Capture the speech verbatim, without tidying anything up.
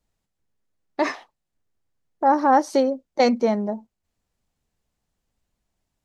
Ajá, sí, te entiendo.